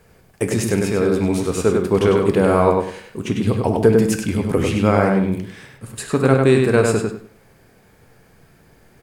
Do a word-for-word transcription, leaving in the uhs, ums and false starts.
Existencialismus zase vytvořil ideál určitého autentického prožívání. V psychoterapii teda se